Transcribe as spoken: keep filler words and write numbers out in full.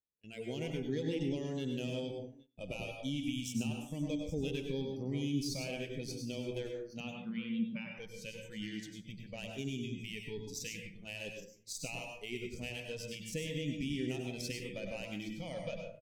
And I wanted to really learn and know about E Vs, not from the political green side of it, because no, they're not green. In fact, I've said it for years, if you think you're buying any new vehicle to save the planet, stop. A, the planet doesn't need saving. B, you're not going to save it by buying a new car. But